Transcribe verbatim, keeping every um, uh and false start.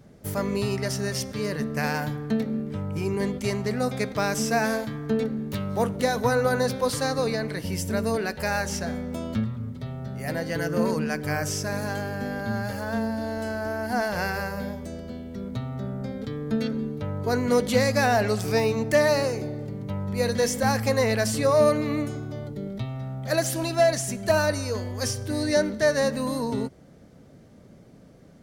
Familia se despierta y no entiende lo que pasa, porque a Juan lo han esposado y han registrado la casa y han allanado la casa. Cuando llega a los veinte pierde esta generación. Él es universitario, estudiante de educación.